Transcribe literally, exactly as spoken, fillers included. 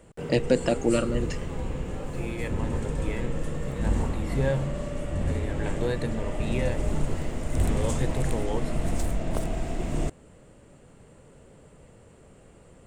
espectacularmente. Sí, hermano, también en las noticias, eh, hablando de tecnología y todos estos robots,